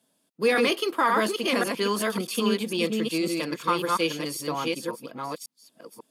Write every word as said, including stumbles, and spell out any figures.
We are making progress because bills continue to be introduced and the conversation is still on people's lips.